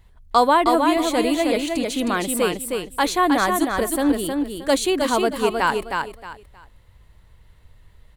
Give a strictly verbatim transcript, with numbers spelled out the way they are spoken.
अवाढव्य शरीरयष्टीची माणसे अशा नाजूक प्रसंगी कशी धावत येतात.